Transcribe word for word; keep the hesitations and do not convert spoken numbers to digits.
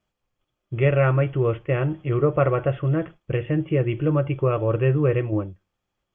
Gerra amaitu ostean Europar Batasunak presentzia diplomatikoa gorde du eremuan.